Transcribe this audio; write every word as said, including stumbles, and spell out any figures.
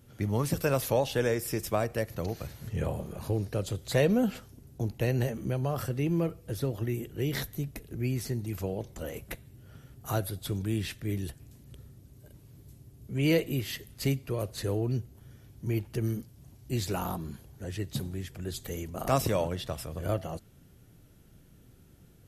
Wie muss man sich denn das vorstellen, jetzt in zwei Tagen da oben? Ja, man kommt also zusammen und dann wir machen immer so ein bisschen richtungweisende Vorträge. Also zum Beispiel, wie ist die Situation mit dem Islam? Das ist jetzt zum Beispiel das Thema. Das Jahr ist das, oder? Ja, das.